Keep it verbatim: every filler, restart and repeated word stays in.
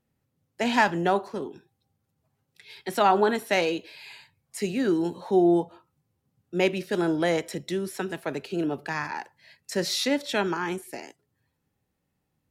They have no clue. And so I want to say to you who may be feeling led to do something for the kingdom of God, to shift your mindset.